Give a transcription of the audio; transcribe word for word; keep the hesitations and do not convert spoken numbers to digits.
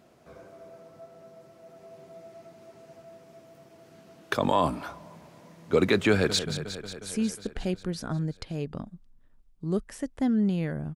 Come on. Gotta get your head. Sees the papers on the table, looks at them nearer,